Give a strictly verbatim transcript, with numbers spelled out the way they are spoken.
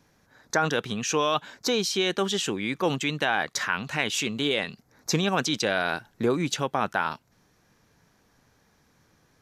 张哲平说，这些都是属于共军的常态训练。请听央广记者刘玉秋报道。